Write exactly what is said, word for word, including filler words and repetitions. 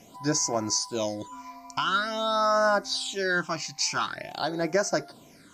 this one's still... I'm not sure if I should try it. I mean, I guess I